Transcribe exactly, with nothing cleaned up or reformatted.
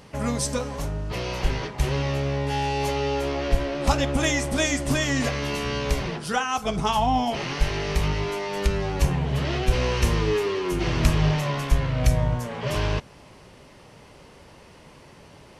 Rooster. Honey, please, please, please, drive them home.